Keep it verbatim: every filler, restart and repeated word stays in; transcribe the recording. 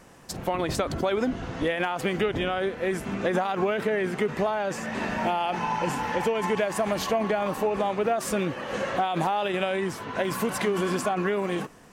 Finally start to play with him? Yeah, no, it's been good. You know, he's, he's a hard worker, he's a good player. Um, it's, it's always good to have someone strong down the forward line with us. And um, Harley, you know, his, his foot skills are just unreal. And he's